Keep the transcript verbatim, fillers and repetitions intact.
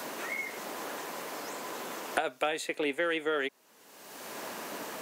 Uh, basically very, very